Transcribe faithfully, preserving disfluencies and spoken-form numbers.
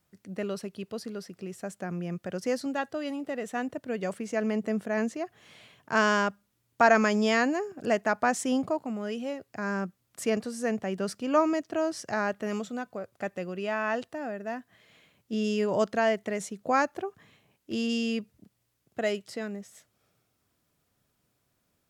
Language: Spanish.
de los equipos y los ciclistas también. Pero sí es un dato bien interesante, pero ya oficialmente en Francia. Uh, para mañana, la etapa cinco, como dije, uh, ciento sesenta y dos kilómetros. Uh, tenemos una cu- categoría alta, ¿verdad? Y otra de tres y cuatro. Y predicciones.